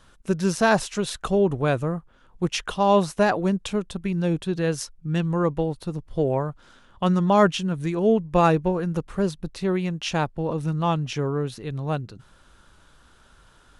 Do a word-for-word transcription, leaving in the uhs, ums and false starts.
The disastrous cold weather, which caused that winter to be noted as memorable to the poor, on the margin of the old Bible in the Presbyterian chapel of the Nonjurors in London.